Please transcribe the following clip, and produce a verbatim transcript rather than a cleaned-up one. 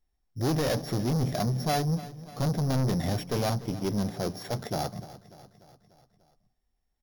Würde er zu wenig anzeigen, könnte man den Hersteller gegebenenfalls verklagen.